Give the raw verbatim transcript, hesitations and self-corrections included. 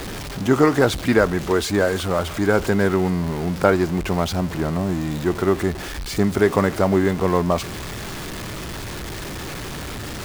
Yo creo que aspira mi poesía a eso, aspira a tener un, un target mucho más amplio, ¿no? Y yo creo que siempre he conectado muy bien con los más